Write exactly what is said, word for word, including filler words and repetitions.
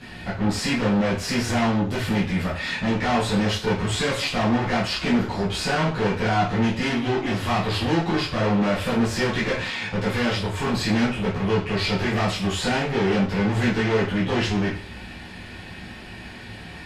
Conhecida uma decisão definitiva. Em causa neste processo está um alegado esquema de corrupção que terá permitido elevados lucros para uma farmacêutica através do fornecimento de produtos derivados do sangue entre noventa e oito e dois mil e